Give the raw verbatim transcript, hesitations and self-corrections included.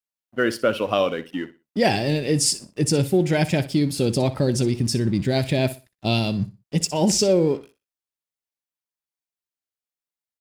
very special holiday cube. Yeah, and it's it's a full draft chaff cube, so it's all cards that we consider to be draft chaff. Um, it's also